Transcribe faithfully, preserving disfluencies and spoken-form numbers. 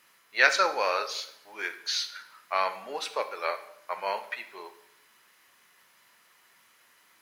Yazawa's works are most popular among people